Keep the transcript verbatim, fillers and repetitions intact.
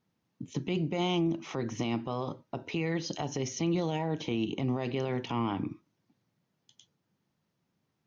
The Big Bang, for example, appears as a singularity in regular time.